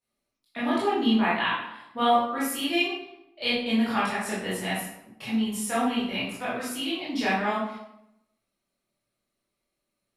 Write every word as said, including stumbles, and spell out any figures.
And what do I mean by that? Well, receiving in, in the context of business can mean so many things, but receiving in general